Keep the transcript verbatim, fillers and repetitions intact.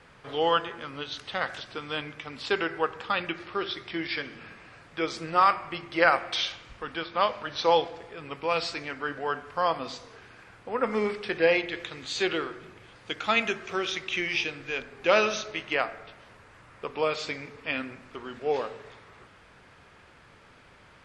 Lord in this text, and then considered what kind of persecution does not beget or does not result in the blessing and reward promised. I want to move today to consider the kind of persecution that does beget the blessing and the reward.